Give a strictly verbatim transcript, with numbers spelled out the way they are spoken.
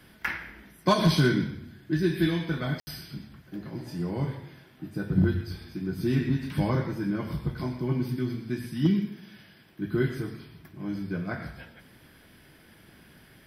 Dankeschön. Wir sind viel unterwegs, ein ganzes Jahr. Jetzt eben heute sind wir sehr weit gefahren, wir sind Nachbarkanton, wir sind aus dem Tessin. Wir gehören so an unseren Dialekt.